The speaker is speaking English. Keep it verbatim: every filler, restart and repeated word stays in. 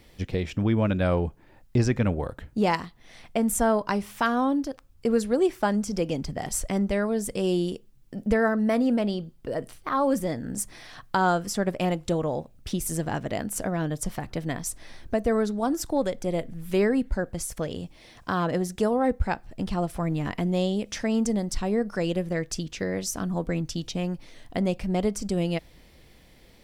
education. We want to know, is it going to work? Yeah. And so I found it was really fun to dig into this. And there was a, there are many, many thousands of sort of anecdotal pieces of evidence around its effectiveness. But there was one school that did it very purposefully. Um, it was Gilroy Prep in California, and they trained an entire grade of their teachers on whole brain teaching, and they committed to doing it